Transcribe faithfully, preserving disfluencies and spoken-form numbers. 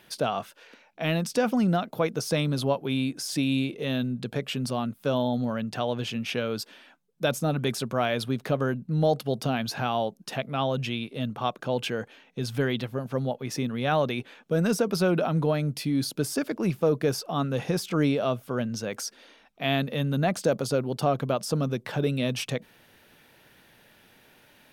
stuff. And it's definitely not quite the same as what we see in depictions on film or in television shows. That's not a big surprise. We've covered multiple times how technology in pop culture is very different from what we see in reality. But in this episode, I'm going to specifically focus on the history of forensics. And in the next episode, we'll talk about some of the cutting-edge tech.